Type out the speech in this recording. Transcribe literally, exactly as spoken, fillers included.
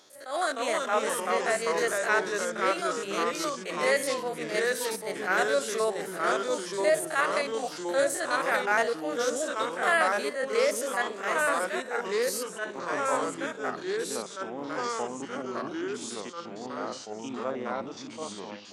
no ambiental, a Secretaria de Estado do Meio Ambiente e Desenvolvimento Sustentável, Diogo Franco, destaca a importância do trabalho conjunto para a vida desses animais. Em variadas situações.